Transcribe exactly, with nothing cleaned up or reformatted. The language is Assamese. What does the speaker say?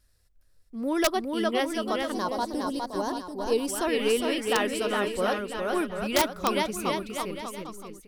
মোৰ লগত ইংৰাজী কথা নাপাতো বুলি কোৱা পেৰিছৰ ৰেলৱে ক্লাৰ্কজনৰ ওপৰত মোৰ বিৰাট খং উঠিছিল।